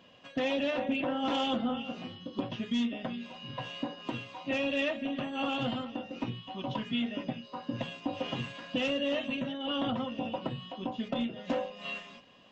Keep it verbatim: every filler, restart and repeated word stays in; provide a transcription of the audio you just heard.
तेरे बिना हम कुछ भी नहीं, तेरे बिना हम कुछ भी नहीं, तेरे बिना हम कुछ भी नहीं।